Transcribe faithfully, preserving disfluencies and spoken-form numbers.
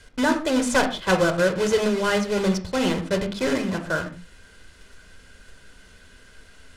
Nothing such, however, was in the wise woman's plan for the curing of her.